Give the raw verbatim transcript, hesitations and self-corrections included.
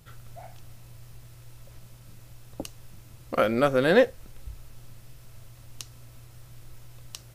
Well, nothing in it.